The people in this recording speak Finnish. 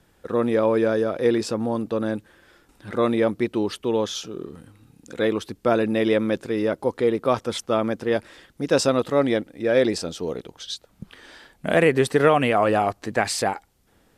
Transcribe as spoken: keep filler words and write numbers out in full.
Ronja Oja ja Elisa Montonen. Ronjan pituus tulos reilusti päälle neljän metriä ja kokeili kaksisataa metriä. Mitä sanot Ronjan ja Elisan suorituksista? No erityisesti Ronja Oja otti tässä